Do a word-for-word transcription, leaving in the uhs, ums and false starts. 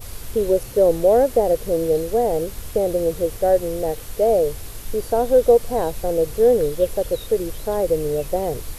He was still more of that opinion when, standing in his garden next day, he saw her go past on a journey with such a pretty pride in the event.